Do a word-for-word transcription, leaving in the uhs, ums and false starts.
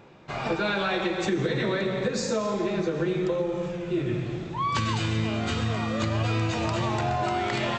Because I like it too. Anyway, this song has a rainbow in it.